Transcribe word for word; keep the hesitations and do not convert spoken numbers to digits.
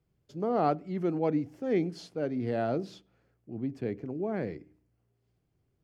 not, even what he thinks that he has will be taken away.